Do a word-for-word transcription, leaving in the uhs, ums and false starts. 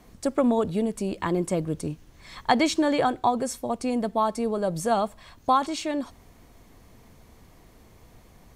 to promote unity and integrity. Additionally, on August fourteenth, the party will observe Partition